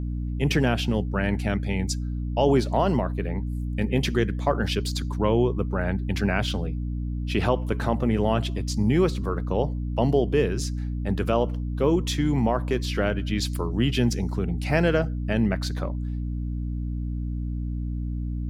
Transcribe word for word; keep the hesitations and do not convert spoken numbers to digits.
international brand campaigns, always-on marketing, and integrated partnerships to grow the brand internationally. She helped the company launch its newest vertical, Bumble Biz, and developed go-to-market strategies for regions including Canada and Mexico.